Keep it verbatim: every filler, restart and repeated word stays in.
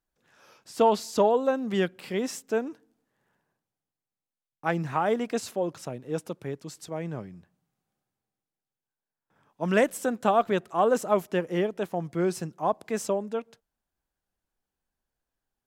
so sollen wir Christen ein heiliges Volk sein. erster Petrus zwei neun. Am letzten Tag wird alles auf der Erde vom Bösen abgesondert